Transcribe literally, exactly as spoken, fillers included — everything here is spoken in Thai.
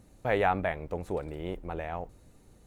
พยายามแบ่งตรงส่วนนี้มาแล้ว